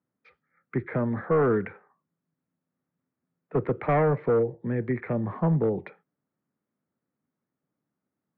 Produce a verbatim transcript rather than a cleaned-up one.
become heard, that the powerful may become humbled,